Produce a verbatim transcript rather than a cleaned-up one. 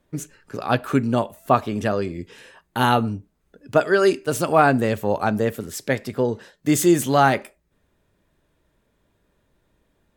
because I could not fucking tell you. Um, but really, that's not what I'm there for. I'm there for the spectacle. This is like